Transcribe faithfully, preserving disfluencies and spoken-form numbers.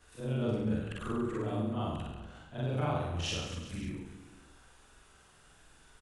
Then another minute curved around the mountain, and the valley was shut from view.